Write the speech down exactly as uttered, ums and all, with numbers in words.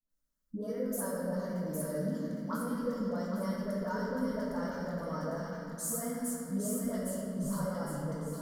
ಎರಡು ಸಾವಿರದ ಹದಿನೈದರಲ್ಲಿ ಅಮೆರಿಕನ್ ವೈಜ್ಞಾನಿಕ ಕಾಲ್ಪನಿಕ ಕಾರ್ಯಕ್ರಮವಾದ ಸ್ವೆಲ್ಸ್ ಎಂಟನೇ ಧಾರಾವಾಹಿಗಳು